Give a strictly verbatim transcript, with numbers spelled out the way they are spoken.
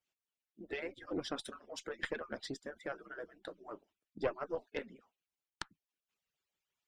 De ello, los astrónomos predijeron la existencia de un elemento nuevo, llamado helio.